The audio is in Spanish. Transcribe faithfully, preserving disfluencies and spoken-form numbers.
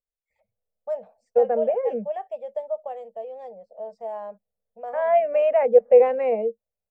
Bueno, Yo calcula, también. calcula que yo tengo cuarenta y un años, o sea, más o Ay, menos. mira, yo te gané.